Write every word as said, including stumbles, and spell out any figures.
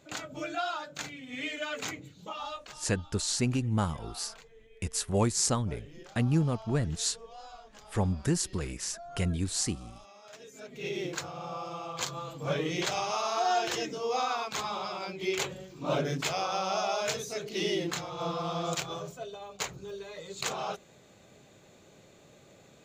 said the singing mouse, its voice sounding I knew not whence. From this place can you see?